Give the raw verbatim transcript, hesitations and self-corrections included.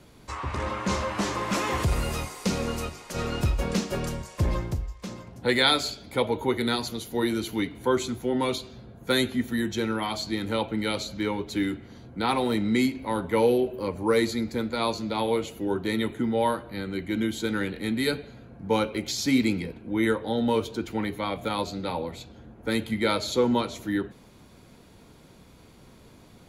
Hey guys, a couple of quick announcements for you this week. First and foremost, thank you for your generosity in helping us to be able to not only meet our goal of raising ten thousand dollars for Daniel Kumar and the Good News Center in India, but exceeding it. We are almost to twenty-five thousand dollars. Thank you guys so much for your